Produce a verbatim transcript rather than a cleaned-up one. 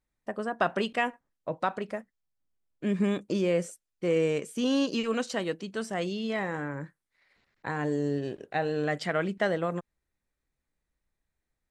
esta cosa, paprika o páprica. Ujú, y este, sí, y unos chayotitos ahí a, al, a la charolita del horno.